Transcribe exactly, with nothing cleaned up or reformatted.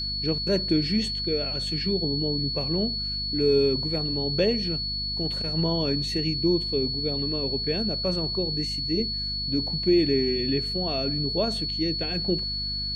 Je regrette juste qu'à ce jour, au moment où nous parlons, le gouvernement belge, contrairement à une série d'autres gouvernements européens, n'a pas encore décidé de couper les, les fonds à l'UNRWA, ce qui est incompréhensible.